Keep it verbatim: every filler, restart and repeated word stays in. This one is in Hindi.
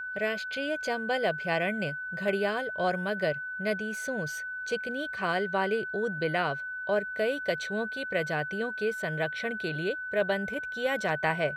राष्ट्रीय चंबल अभयारण्य घड़ियाल और मगर, नदी सूँस, चिकनी खाल वाले ऊदबिलाव और कई कछुओं की प्रजातियों के संरक्षण के लिए प्रबंधित किया जाता है।